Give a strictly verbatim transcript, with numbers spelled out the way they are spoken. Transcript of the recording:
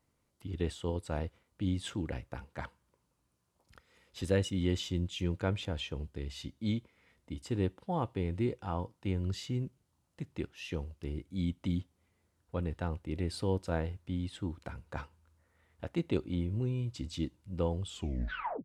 伫迄个所在彼此来同工。实在是伊的心肠感谢上帝，是伊伫即个破病了后，重新得到上帝医治，阮会当伫个所在彼此同工，也得到伊每一日拢属